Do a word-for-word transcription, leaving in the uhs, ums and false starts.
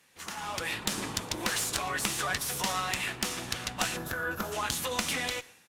Proud, where stars and stripes fly under the watchful gaze.